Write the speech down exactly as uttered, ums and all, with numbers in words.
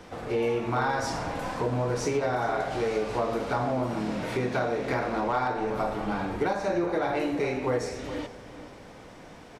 Eh, más, como decía, eh, cuando estamos en fiesta de carnaval y de patronal. Gracias a Dios que la gente, pues,